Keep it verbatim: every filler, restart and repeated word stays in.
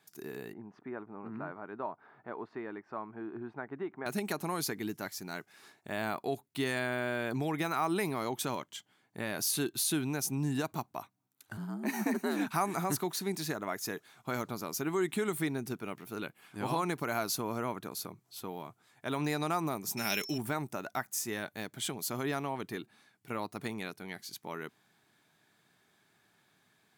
eh, inspel från Nordnet mm. Live här idag eh, och se liksom hur, hur snacket gick. Men jag tänker att han har ju säkert lite aktienerv. Eh, och eh, Morgan Alling har jag också hört. Eh, Su- Sunes nya pappa. han, han ska också vara intresserad av aktier, har jag hört någonstans. Så det vore kul att få in den typen av profiler. Ja. Och hör ni på det här så hör av er till oss. Så, eller om ni är någon annan sån här oväntad aktieperson så hör gärna av er till prata pengar att unga aktiesparare.